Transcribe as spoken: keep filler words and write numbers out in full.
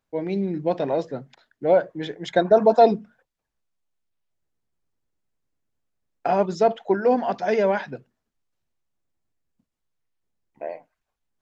هو مين البطل اصلا؟ اللي هو مش مش كان ده البطل؟ اه بالظبط، كلهم قطعيه واحده.